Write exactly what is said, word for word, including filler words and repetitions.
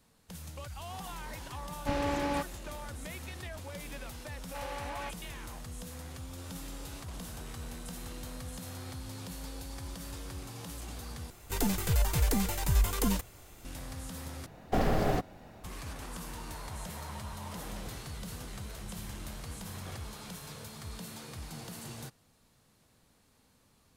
But all eyes are on the superstar making their way to the festival right now.